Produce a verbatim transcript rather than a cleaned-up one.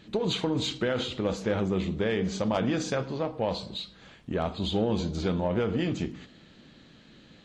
Todos foram dispersos pelas terras da Judéia e de Samaria, exceto os apóstolos. E Atos onze, dezenove a vinte...